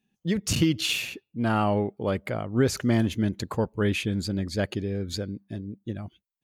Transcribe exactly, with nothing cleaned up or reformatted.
you teach now like uh, risk management to corporations and executives and, and, you know,